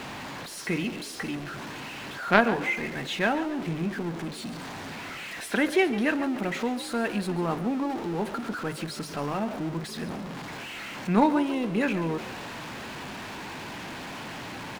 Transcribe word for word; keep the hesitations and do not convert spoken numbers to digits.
Скрип-скрип. Хорошее начало великого пути. Стратег Герман прошелся из угла в угол, ловко подхватив со стола кубок с вином. Новое бежевое